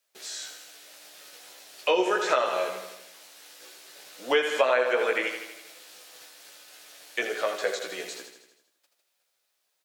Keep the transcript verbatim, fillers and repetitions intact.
over time with viability in the context of the Institute.